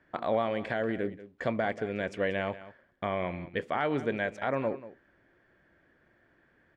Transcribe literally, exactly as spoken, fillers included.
allowing Kyrie to come back to the Nets right now. Um, if I was the Nets, I don't know.